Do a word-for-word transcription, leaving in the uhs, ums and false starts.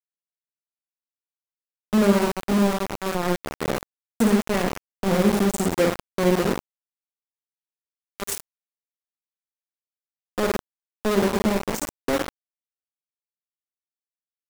no, no, no, sería muy difícil de verlo por todo lo que tengo que hacer.